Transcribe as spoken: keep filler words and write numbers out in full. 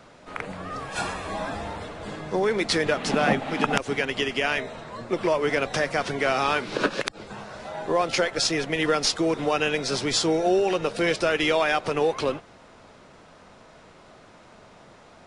Well, when we turned up today, we didn't know if we were going to get a game. Looked like we were going to pack up and go home. We're on track to see as many runs scored in one innings as we saw all in the first O D I up in Auckland.